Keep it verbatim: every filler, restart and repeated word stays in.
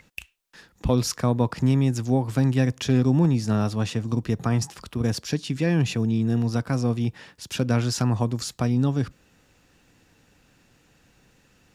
Polska obok Niemiec, Włoch, Węgier czy Rumunii znalazła się w grupie państw, które sprzeciwiają się unijnemu zakazowi sprzedaży samochodów spalinowych.